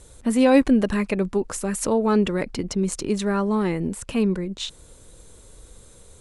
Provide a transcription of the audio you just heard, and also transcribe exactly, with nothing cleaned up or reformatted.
As he opened the packet of books, I saw one directed to Mister Israel Lyons, Cambridge.